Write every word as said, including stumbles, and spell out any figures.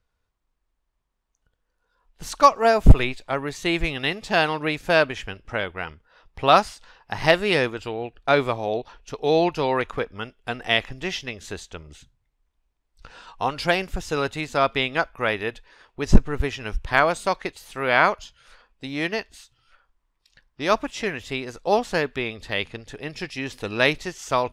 The ScotRail fleet are receiving an internal refurbishment program, plus a heavy overhaul to all door equipment and air conditioning systems. On-train facilities are being upgraded with the provision of power sockets throughout the units. The opportunity is also being taken to introduce the latest S A L